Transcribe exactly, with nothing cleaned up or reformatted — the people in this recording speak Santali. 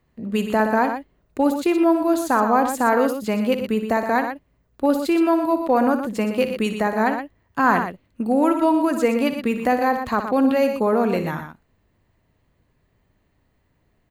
ᱵᱤᱨᱫᱟᱹᱜᱟᱲ, ᱯᱚᱥᱪᱤᱢ ᱵᱚᱝᱜᱚ ᱥᱟᱣᱟᱨ ᱥᱟᱬᱮᱥ ᱡᱮᱜᱮᱫ ᱵᱤᱨᱫᱟᱹᱜᱟᱲ, ᱯᱚᱥᱪᱤᱢ ᱵᱚᱝᱜᱚ ᱯᱚᱱᱚᱛ ᱡᱮᱜᱮᱫ ᱵᱤᱨᱫᱟᱹᱜᱟᱲ ᱟᱨ ᱜᱳᱣᱚᱲᱵᱚᱝᱜᱚ ᱡᱮᱜᱮᱫ ᱵᱤᱨᱫᱟᱹᱜᱟᱲ ᱛᱷᱟᱯᱚᱱ ᱨᱮᱭ ᱜᱚᱲᱚ ᱞᱮᱱᱟ ᱾